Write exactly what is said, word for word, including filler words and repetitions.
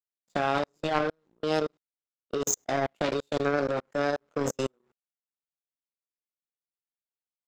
Jajangmyeon is a traditional local cuisine.